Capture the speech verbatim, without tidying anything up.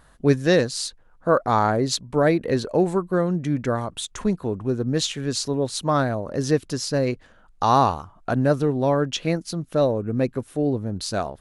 With this, her eyes, bright as overgrown dewdrops, twinkled with a mischievous little smile, as if to say, "Ah, another large, handsome fellow to make a fool of himself."